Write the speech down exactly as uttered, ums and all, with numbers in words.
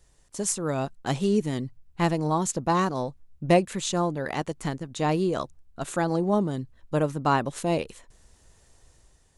Sisera, a heathen, having lost a battle, begged for shelter at the tent of Jael, a friendly woman, but of the Bible faith.